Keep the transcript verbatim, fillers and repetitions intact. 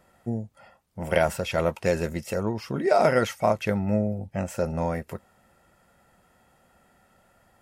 Vrea să-și alăpteze vițelușul, iarăși face mu, însă noi putem.